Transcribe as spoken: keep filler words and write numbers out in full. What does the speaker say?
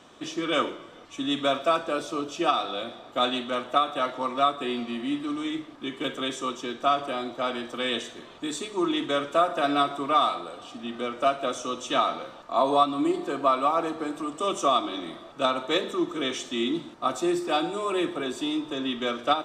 și rău, și libertatea socială ca libertatea acordată individului de către societatea în care trăiește. Desigur, libertatea naturală și libertatea socială au o anumită valoare pentru toți oamenii, dar pentru creștini acestea nu reprezintă libertatea